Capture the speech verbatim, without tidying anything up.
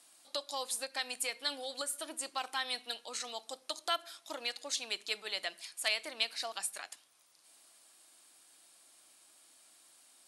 Ұлттық қауіпсіздік комитетінің облыстық департаментінің ұжымы құттықтап, құрмет қошеметке бөледі. Саят Ермек жалғастырады.